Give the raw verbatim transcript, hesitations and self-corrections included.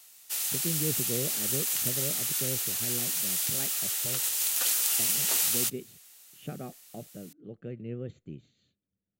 fifteen years ago, I wrote several articles to highlight the plight of post-stagnant graduates shut out of the local universities.